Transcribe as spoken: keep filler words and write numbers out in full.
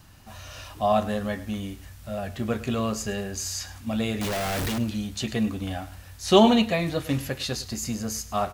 or there might be uh, tuberculosis, malaria, dengue, chikungunya. So many kinds of infectious diseases are